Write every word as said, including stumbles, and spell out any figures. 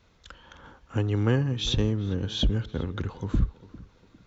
аниме семь смертных грехов